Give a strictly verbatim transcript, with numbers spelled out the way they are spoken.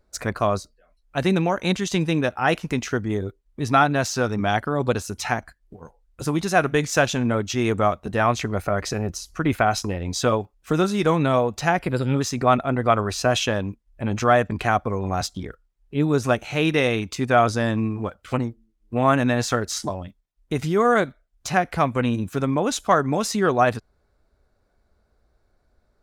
it's going to cause, I think the more interesting thing that I can contribute is not necessarily macro, but it's the tech world. So we just had a big session in O G about the downstream effects, and it's pretty fascinating. So for those of you who don't know, tech has obviously gone undergone a recession and a dry up in capital in the last year. It was like heyday two thousand, what, twenty-one, and then it started slowing. If you're a tech company, for the most part, most of your life